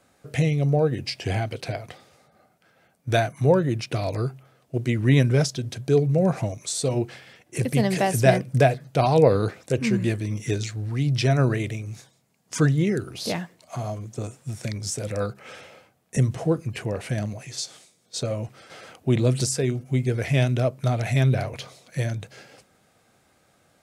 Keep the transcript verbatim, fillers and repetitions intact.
paying a mortgage to Habitat. That mortgage dollar will be reinvested to build more homes. So it it's an investment. That, that dollar that you're mm-hmm. giving is regenerating for years yeah. um, the, the things that are important to our families. So we love to say we give a hand up, not a handout. And